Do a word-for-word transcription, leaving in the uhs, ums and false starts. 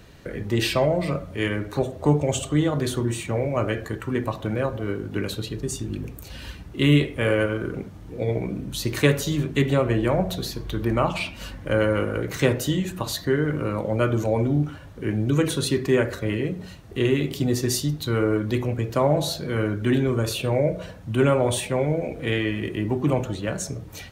d'échanges pour co-construire des solutions avec tous les partenaires de, de la société civile. Et euh, c'est créative et bienveillante cette démarche, euh, créative parce que euh, on a devant nous une nouvelle société à créer et qui nécessite euh, des compétences, euh, de l'innovation, de l'invention et, et beaucoup d'enthousiasme.